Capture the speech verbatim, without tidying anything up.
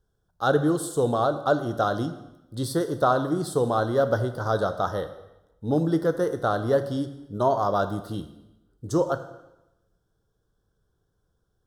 عربی الصومال الایطالی، جسے اطالوی صومالیہ بحی کہا جاتا ہے، مملکت اطالیہ کی نو آبادی تھی جو